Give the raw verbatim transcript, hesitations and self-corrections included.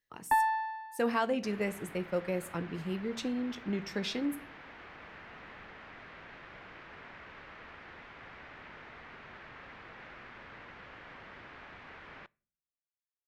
So how they do this is they focus on behavior change, nutrition,